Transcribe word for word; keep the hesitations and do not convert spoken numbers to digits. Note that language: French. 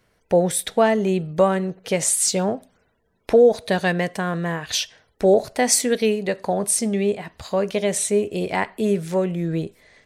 Pose-toi les bonnes questions pour te remettre en marche, pour t'assurer de continuer à progresser et à évoluer.